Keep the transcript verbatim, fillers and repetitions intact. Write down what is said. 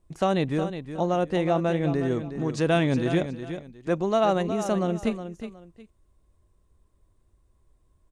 İnsan ediyor, onlara peygamber gönderiyor, mucizeler gönderiyor ve buna rağmen insanların pek